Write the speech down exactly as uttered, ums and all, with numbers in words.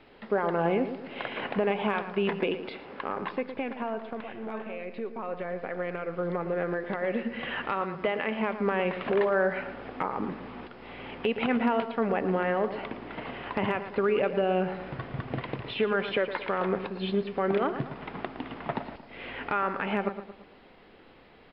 brown eyes. Then I have the baked um, six-pan palettes from Wet n Wild. Okay, I do apologize. I ran out of room on the memory card. Um, then I have my four um, eight-pan palettes from Wet n Wild. I have three of the shimmer strips from Physicians Formula. Um, I have a